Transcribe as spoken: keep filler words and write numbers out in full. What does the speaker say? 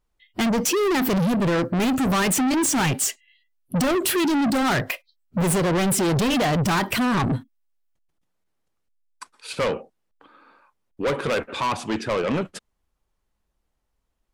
And the T N F inhibitor may provide some insights. Don't treat in the dark. Visit Orencia Data dot com. So, what could I possibly tell you? I'm going to